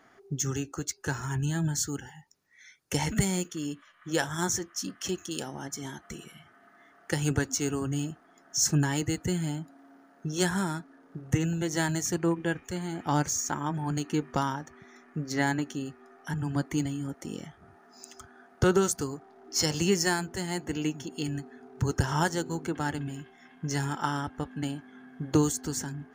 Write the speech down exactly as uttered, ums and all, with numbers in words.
जुड़ी कुछ कहानियाँ मशहूर है। कहते हैं कि यहाँ से चीखे की आवाज़ें आती है, कहीं बच्चे रोने सुनाई देते हैं। यहाँ दिन में जाने से लोग डरते हैं और शाम होने के बाद जाने की अनुमति नहीं होती है। तो दोस्तों, चलिए जानते हैं दिल्ली की इन भुतहा जगहों के बारे में, जहां आप अपने दोस्तों संग